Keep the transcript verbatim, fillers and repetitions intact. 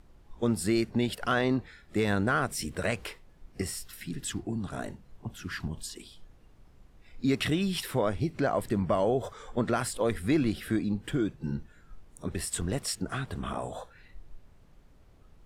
Und seht nicht ein, der Nazi-Dreck ist viel zu unrein und zu schmutzig. Ihr kriecht vor Hitler auf dem Bauch und lasst euch willig für ihn töten und bis zum letzten Atemhauch